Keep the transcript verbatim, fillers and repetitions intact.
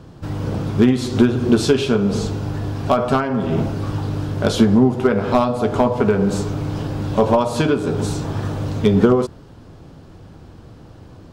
These de decisions are timely as we move to enhance the confidence of our citizens in those